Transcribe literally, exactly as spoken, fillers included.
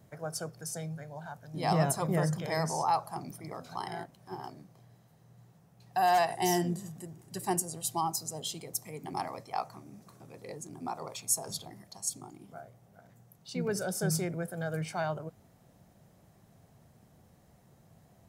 Like, let's hope the same thing will happen. Yeah, yeah. let's hope yeah. for a comparable case. outcome for your client. Um, uh, and the defense's response was that she gets paid no matter what the outcome of it is and no matter what she says during her testimony. Right, right. She was associated with another trial that was